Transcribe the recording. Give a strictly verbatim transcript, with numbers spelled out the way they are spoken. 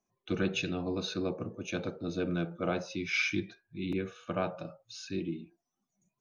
Туреччина оголосила про початок наземної операції «Щит Євфрата» в Сирії.